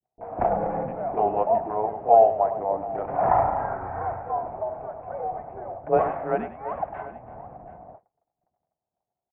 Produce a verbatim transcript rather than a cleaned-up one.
He's so lucky, bro. Oh my god, he's got it. Legends ready?